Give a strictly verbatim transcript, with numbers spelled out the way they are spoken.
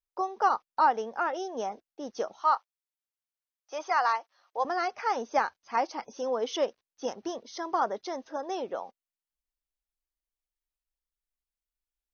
公告二零二一年第九号。接下来我们来看一下财产行为税减并申报的政策内容。